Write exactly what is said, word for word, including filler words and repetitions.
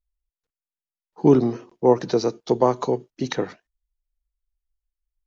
Hulme worked as a tobacco picker.